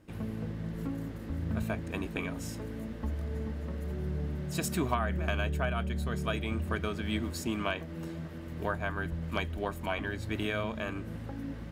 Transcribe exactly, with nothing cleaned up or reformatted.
affect anything else. It's just too hard, man. I tried object source lighting for those of you who've seen my Warhammer, my Dwarf Miners video, and